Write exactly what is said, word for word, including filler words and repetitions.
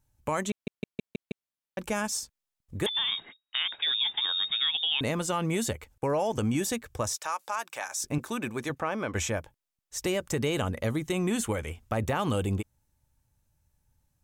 Barging podcasts? Good. Amazon Music for all the music plus top podcasts included with your Prime membership. Stay up to date on everything newsworthy by downloading the